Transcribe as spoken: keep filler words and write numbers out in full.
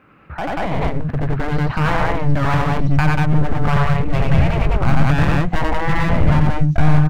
pregnant for the first time, so I was, I'm going to go and make it. And then it was, uh,